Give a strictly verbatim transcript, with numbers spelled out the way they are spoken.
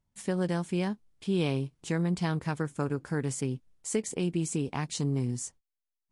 Philadelphia, P A, Germantown cover photo courtesy, six A B C Action News.